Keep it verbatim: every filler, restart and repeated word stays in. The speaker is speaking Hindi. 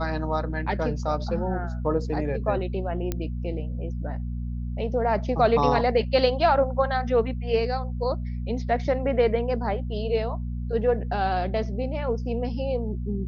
एनवायरनमेंट का हिसाब से वो थोड़े से नहीं रहते, अच्छी क्वालिटी वाली देख के लेंगे इस बार, नहीं थोड़ा अच्छी क्वालिटी हाँ वाला देख के लेंगे। और उनको ना जो भी पिएगा उनको इंस्ट्रक्शन भी दे देंगे, भाई पी रहे हो तो जो डस्टबिन है उसी में ही